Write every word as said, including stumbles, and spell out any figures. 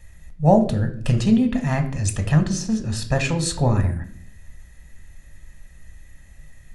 Walter continued to act as the Countess's especial squire.